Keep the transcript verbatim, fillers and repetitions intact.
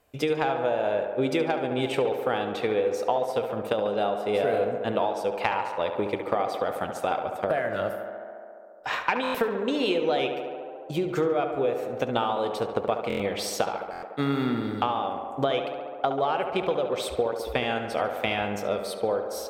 We do have a we do have a mutual friend who is also from Philadelphia True. and also Catholic. We could cross-reference that with her. Fair enough. I mean, for me, like, you grew up with the knowledge that the Buccaneers suck. Mm. Um, like, a lot of people that were sports fans are fans of sports